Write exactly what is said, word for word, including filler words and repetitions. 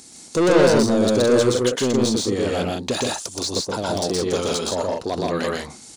The laws in those days were extremely severe, and death was the penalty of those caught plundering.